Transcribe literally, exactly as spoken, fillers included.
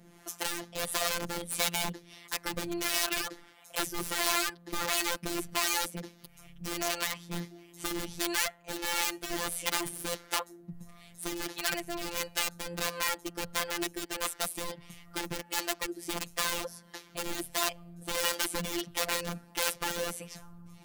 Mostrar esa tendencia bien. Acompañarlo es un sabor bueno que les parece. Lleno de magia. Se imagina el momento de hacer acepto. Se imagina en ese momento tan dramático, tan único y tan especial, compartiendo con tus invitados en este salón de cine el camino que les puedo decir.